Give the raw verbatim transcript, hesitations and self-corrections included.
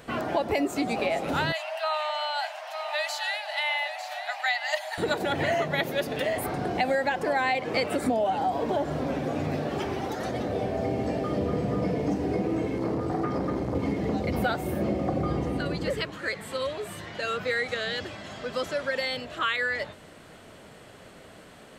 What pens did you get? I got Mushu and a rabbit. I don't know what a rabbit is. And we're about to ride It's a Small World. It's us. So we just had pretzels. They were very good. We've also ridden Pirates.